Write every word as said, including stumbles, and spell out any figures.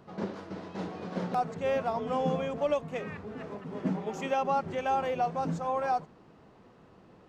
আজকে রামনবমী উপলক্ষে মুর্শিদাবাদ জেলার এই লালবাগ শহরে